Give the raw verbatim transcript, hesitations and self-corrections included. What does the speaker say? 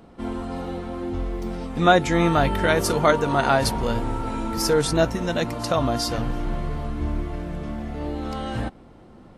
In my dream, I cried so hard that my eyes bled, because there was nothing that I could tell myself.